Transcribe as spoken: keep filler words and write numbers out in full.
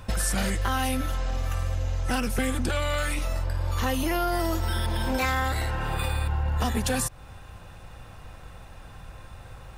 Say I'm not afraid to die. Are you? Nah. I'll be dressed.